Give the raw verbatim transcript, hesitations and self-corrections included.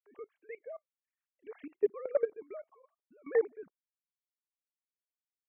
Lo explica. Existe por la vez en blanco. La mente